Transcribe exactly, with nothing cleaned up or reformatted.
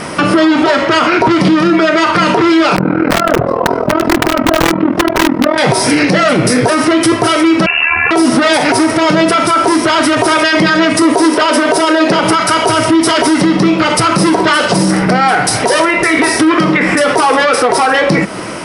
Sem voltar, pedir menor capinha. Pode fazer o que você quiser. Ei, eu sei que pra mim vai não ver. Eu falei da faculdade, eu falei minha necessidade. Eu falei da sua capacidade de ter capacidade. É, eu entendi tudo que você falou, só falei que